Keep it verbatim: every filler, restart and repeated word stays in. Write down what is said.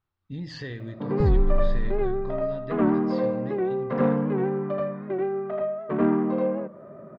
In seguito si prosegue con la decorazione interna.